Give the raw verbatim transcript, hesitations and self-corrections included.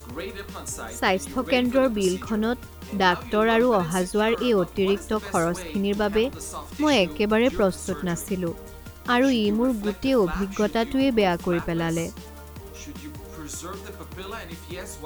স্বাস্থ্য কেন্দ্ৰৰ বিলখনত ডাক্তৰ আৰু অহা যোৱাৰ এই অতিৰিক্ত খৰচখিনিৰ বাবে মই একেবাৰে প্ৰস্তুত নাছিলোঁ আৰু ই মোৰ গোটেই অভিজ্ঞতাটোৱেই বেয়া কৰি পেলালে।